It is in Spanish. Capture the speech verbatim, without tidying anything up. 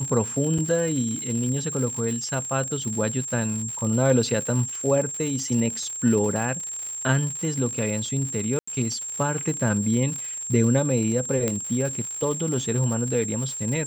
profunda y el niño se colocó el zapato, su guayo tan, con una velocidad tan fuerte y sin explorar antes lo que había en su interior, que es parte también de una medida preventiva que todos los seres humanos deberíamos tener.